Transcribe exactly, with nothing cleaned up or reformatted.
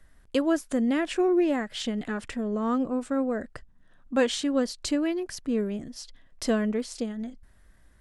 It was the natural reaction after long overwork, but she was too inexperienced to understand it.